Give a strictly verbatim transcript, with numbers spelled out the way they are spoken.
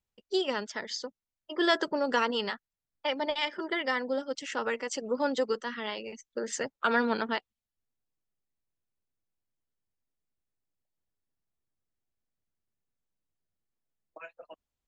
কি গান ছাড়ছো? এগুলা তো কোনো গানই না। এ মানে এখনকার গানগুলো হচ্ছে সবার কাছে গ্রহণযোগ্যতা হারায় গেছে ফেলছে আমার মনে হয়।